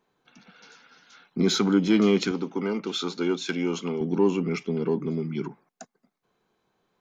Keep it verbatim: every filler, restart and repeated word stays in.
Несоблюдение этих документов создает серьезную угрозу международному миру.